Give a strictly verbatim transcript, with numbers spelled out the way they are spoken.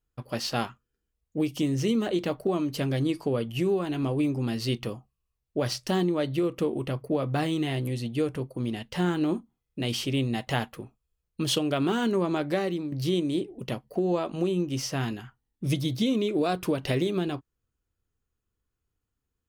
kwa saa. Wiki nzima itakuwa mchanganyiko wa jua na mawingu mazito. Wastani wa joto utakuwa baina ya nyuzi joto kumi na tano na ishirini na tatu. Msongamano wa magari mjini utakuwa mwingi sana. Vijijini watu watalima na